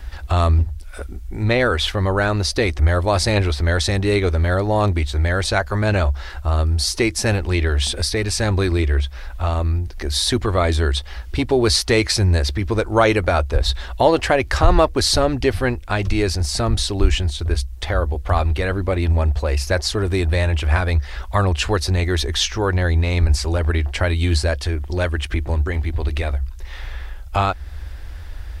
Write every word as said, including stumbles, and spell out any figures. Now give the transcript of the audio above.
Um, mayors from around the state, the mayor of Los Angeles, the mayor of San Diego, the mayor of Long Beach, the mayor of Sacramento, um, state Senate leaders, state assembly leaders, um, supervisors, people with stakes in this, people that write about this, all to try to come up with some different ideas and some solutions to this terrible problem, get everybody in one place. That's sort of the advantage of having Arnold Schwarzenegger's extraordinary name and celebrity to try to use that to leverage people and bring people together. Uh,